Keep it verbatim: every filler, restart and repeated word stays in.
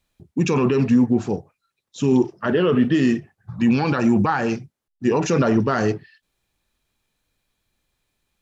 Which one of them do you go for? So at the end of the day, the one that you buy, the option that you buy,